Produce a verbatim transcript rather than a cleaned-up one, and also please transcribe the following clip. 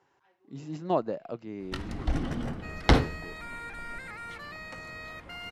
it's it's not that okay